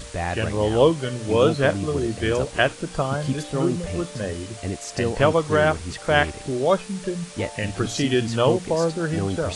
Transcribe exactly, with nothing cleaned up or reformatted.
bad General right now. Logan was at Louisville at the time this movement was made, and, it's still and telegraphed the fact to Washington, Yet and proceeded no farther himself.